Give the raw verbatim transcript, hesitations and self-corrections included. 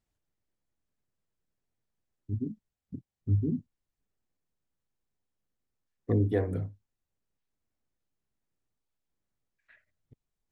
Ujú, ujú. Entiendo.